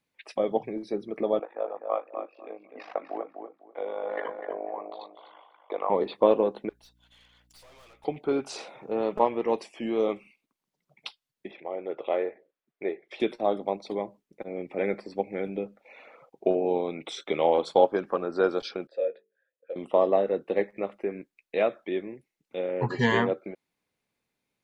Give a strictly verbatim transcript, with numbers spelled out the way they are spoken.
zwei Wochen ist jetzt mittlerweile her, da war ich in Istanbul. Äh, und genau, ich war dort mit zwei meiner Kumpels, äh, waren wir dort für, ich meine, drei, nee, vier Tage waren es sogar, äh, ein verlängertes Wochenende. Und genau, es war auf jeden Fall eine sehr, sehr schöne Zeit. Ähm, war leider direkt nach dem Erdbeben, äh, deswegen Okay. hatten